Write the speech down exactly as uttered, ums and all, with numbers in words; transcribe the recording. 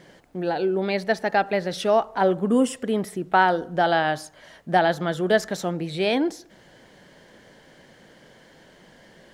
El més destacable és això, el gruix principal de les, de les mesures que són vigents.